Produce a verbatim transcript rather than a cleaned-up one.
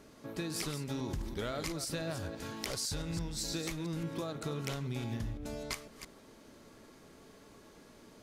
Testându dragostea ca să nu se întoarcă la mine.